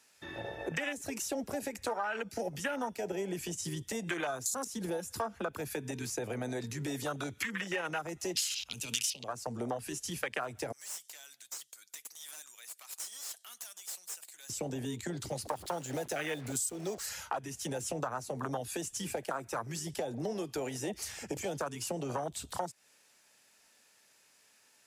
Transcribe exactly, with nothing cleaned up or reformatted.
Des restrictions préfectorales pour bien encadrer les festivités de la Saint-Sylvestre. La préfète des Deux-Sèvres, Emmanuelle Dubé, vient de publier un arrêté. Interdiction de rassemblement festif à caractère musical de type Technival ou Rave Party. Interdiction de circulation des véhicules transportant du matériel de sono à destination d'un rassemblement festif à caractère musical non autorisé. Et puis interdiction de vente trans...